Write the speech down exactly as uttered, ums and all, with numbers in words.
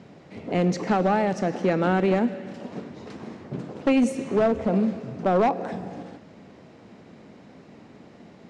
and Kawaiata Kia Maria. Please welcome Baroque